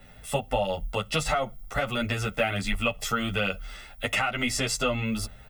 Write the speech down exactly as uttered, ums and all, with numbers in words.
football, but just how prevalent is it then as you've looked through the academy systems?